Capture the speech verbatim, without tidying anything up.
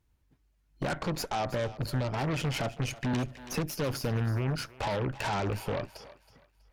Jacobs Arbeiten zum arabischen Schattenspiel setzte auf seinen Wunsch Paul Kahle fort.